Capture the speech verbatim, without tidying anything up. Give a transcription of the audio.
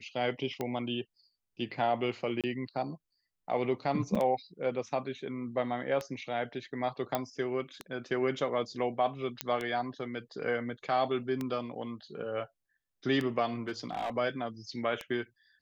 Schreibtisch, wo man die, die Kabel verlegen kann. Aber du kannst auch, äh, das hatte ich in, bei meinem ersten Schreibtisch gemacht, du kannst theoretisch, äh, theoretisch auch als Low-Budget-Variante mit, äh, mit Kabelbindern und äh, Klebeband ein bisschen arbeiten. Also zum Beispiel